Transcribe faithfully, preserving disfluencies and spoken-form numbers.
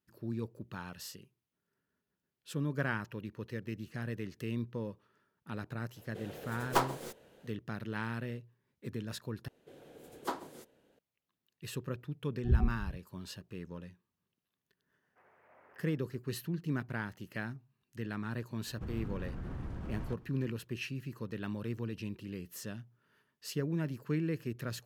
cui occuparsi. Sono grato di poter dedicare del tempo alla pratica del fare, del parlare e dell'ascoltare, e soprattutto dell'amare consapevole. Credo che quest'ultima pratica, dell'amare consapevole e ancor più nello specifico dell'amorevole gentilezza, sia una di quelle che trascorrono